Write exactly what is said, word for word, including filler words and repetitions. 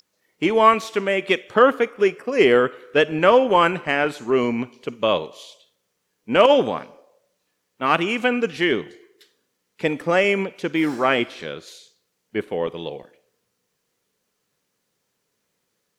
He wants to make it perfectly clear that no one has room to boast. No one, not even the Jew, can claim to be righteous before the Lord.